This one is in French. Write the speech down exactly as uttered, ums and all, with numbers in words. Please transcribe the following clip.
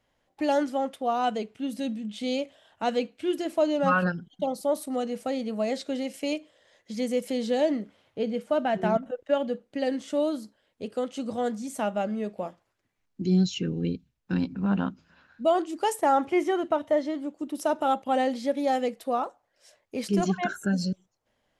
plein devant toi, avec plus de budget, avec plus des fois de Voilà. maturité, dans le sens où moi, des fois, il y a des voyages que j'ai faits, je les ai faits jeunes, et des fois, bah, tu as un Oui, peu peur de plein de choses, et quand tu grandis, ça va mieux, quoi. bien sûr, oui. Oui, voilà. Bon, du coup, c'était un plaisir de partager, du coup, tout ça par rapport à l'Algérie avec toi, et je te Plaisir remercie. partagé.